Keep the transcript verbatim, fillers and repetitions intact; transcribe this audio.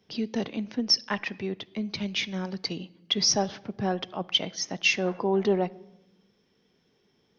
Cue that infants attribute intentionality to self-propelled objects that show goal direct